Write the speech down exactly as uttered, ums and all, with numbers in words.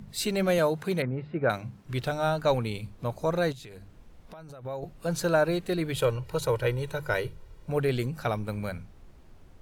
सिनेमायाव फैनायनि सिगां बिथाङा गावनि नखर रायजो पान्जाबआव ओनसोलारि टेलिभिजन फोसावथायनि थाखाय मडेलिं खालामदोंमोन।